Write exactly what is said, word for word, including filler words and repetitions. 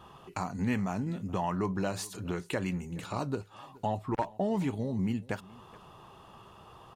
à Neman, dans l'oblast de Kaliningrad, emploie environ mille personnes.